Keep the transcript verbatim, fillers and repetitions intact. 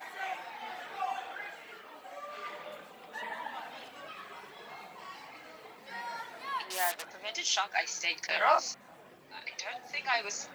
Yeah, the prevented shock I stayed clear of. I don't think I was